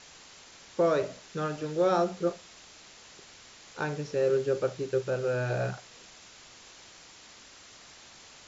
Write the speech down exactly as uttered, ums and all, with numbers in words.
Poi non aggiungo altro, anche se ero già partito per